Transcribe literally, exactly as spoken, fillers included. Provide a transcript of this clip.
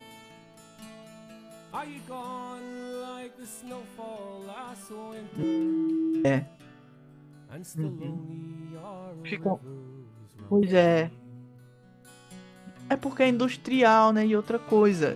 Are you gone like the snowfall last winter? É. And still lonely are Fica... Pois é. É porque é industrial, né? E outra coisa,